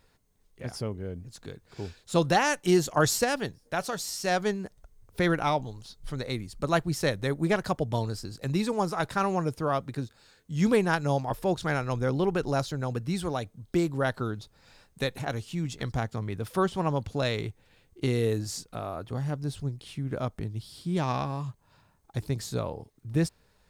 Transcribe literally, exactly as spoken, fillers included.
Yeah. It's so good. It's good. Cool. So that is our seven. That's our seven favorite albums from the eighties. But like we said, there, we got a couple bonuses. And these are ones I kind of wanted to throw out because you may not know them. Our folks may not know them. They're a little bit lesser known, but these were like big records that had a huge impact on me. The first one I'm going to play is, uh, do I have this one queued up in here? I think so. This